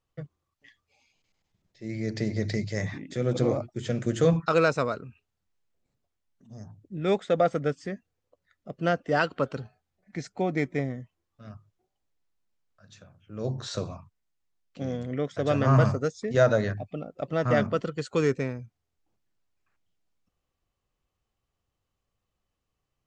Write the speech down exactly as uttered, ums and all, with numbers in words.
ठीक है ठीक है ठीक है। जी चलो चलो, तो क्वेश्चन पूछो। अगला सवाल। हाँ। लोकसभा सदस्य अपना त्याग पत्र किसको देते हैं? हाँ। अच्छा, लोकसभा के। हम्म, लोकसभा अच्छा, हाँ मेंबर हाँ, सदस्य याद आ गया। अपना अपना हाँ। त्याग पत्र किसको देते हैं?